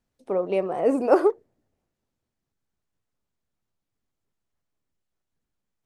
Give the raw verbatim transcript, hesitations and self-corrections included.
problemas, ¿no?